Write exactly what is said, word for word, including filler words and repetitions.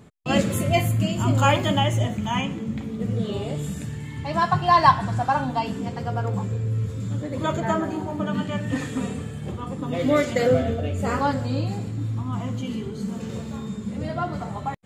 Ang carton na is F nine. Yes. Ay, mapakilala ko to sa barangay na taga-Barungan. Bakit tama din po pala nga dyan? Mortel. Sa ano eh? Mga L G Us. Ay, may nababot ako.